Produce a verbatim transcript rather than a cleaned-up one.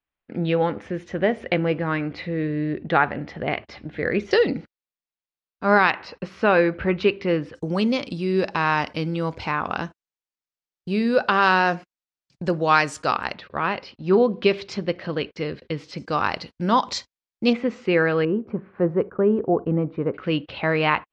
nuances to this, and we're going to dive into that very soon. All right, so projectors, when you are in your power, you are the wise guide, right? Your gift to the collective is to guide, not necessarily to physically or energetically carry out